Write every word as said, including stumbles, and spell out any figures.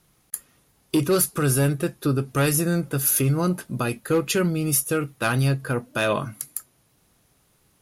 It was presented to the President of Finland by Culture Minister Tanja Karpela.